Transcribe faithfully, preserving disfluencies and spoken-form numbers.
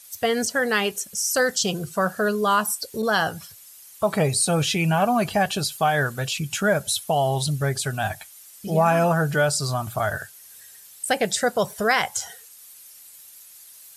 spends her nights searching for her lost love. Okay, so she not only catches fire, but she trips, falls, and breaks her neck yeah. while her dress is on fire. It's like a triple threat.